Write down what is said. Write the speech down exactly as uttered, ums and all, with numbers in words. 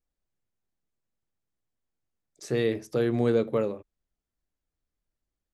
Sí, estoy muy de acuerdo.